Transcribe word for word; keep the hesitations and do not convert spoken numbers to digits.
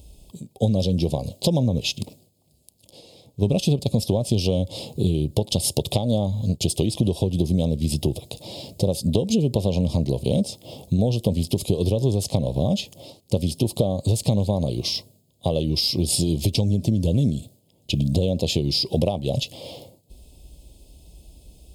onarzędziowany. Co mam na myśli? Wyobraźcie sobie taką sytuację, że podczas spotkania przy stoisku dochodzi do wymiany wizytówek. Teraz dobrze wyposażony handlowiec może tą wizytówkę od razu zeskanować. Ta wizytówka zeskanowana już, ale już z wyciągniętymi danymi, czyli dająca się już obrabiać,